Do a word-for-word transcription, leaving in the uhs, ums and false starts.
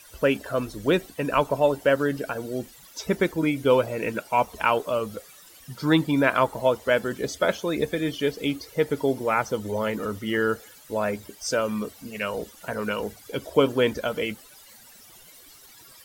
plate comes with an alcoholic beverage, I will typically go ahead and opt out of drinking that alcoholic beverage, especially if it is just a typical glass of wine or beer, like some, you know, I don't know, equivalent of a